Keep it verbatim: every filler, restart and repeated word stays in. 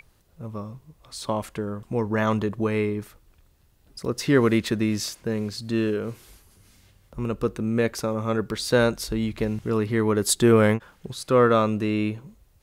of a, a softer, more rounded wave. So let's hear what each of these things do. I'm going to put the mix on one hundred percent so you can really hear what it's doing. We'll start on the